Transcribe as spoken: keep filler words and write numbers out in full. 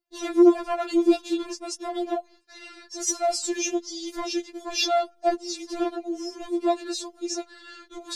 Et vous avoir une voiture espace-temps maintenant. Ce sera ce jeudi vingt prochain à dix-huit heures. Donc vous voulez vous garder la surprise. Donc